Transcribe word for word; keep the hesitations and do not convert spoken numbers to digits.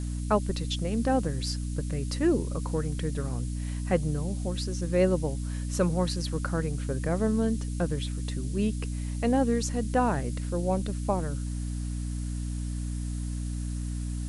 Alpatich named others, but they too, according to Dron, had no horses available. Some horses were carting for the government, others were too weak, and others had died for want of fodder.